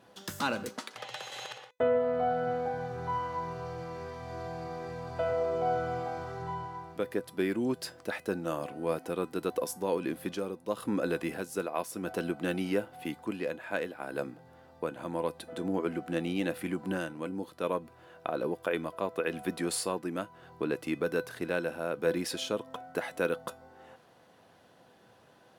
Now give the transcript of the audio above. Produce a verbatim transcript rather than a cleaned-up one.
Arabic. بكت بيروت تحت النار وترددت أصداء الانفجار الضخم الذي هز العاصمة اللبنانية في كل أنحاء العالم، وانهمرت دموع اللبنانيين في لبنان والمغترب على وقع مقاطع الفيديو الصادمة والتي بدت خلالها باريس الشرق تحترق.